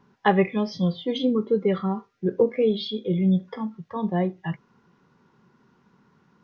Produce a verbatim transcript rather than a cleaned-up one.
Avec l'ancien Sugimoto-dera, le Hokaiji est l'unique temple Tendai à